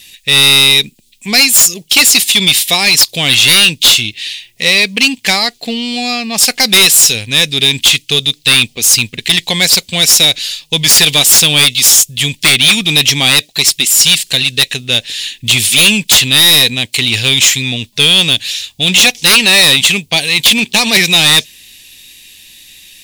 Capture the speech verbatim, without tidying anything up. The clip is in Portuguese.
É, mas o que esse filme faz com a gente é brincar com a nossa cabeça, né, durante todo o tempo, assim, porque ele começa com essa observação aí de, de um período, né, de uma época específica, ali década de vinte, né, naquele rancho em Montana, onde já tem, né, a gente não, a gente não tá mais na época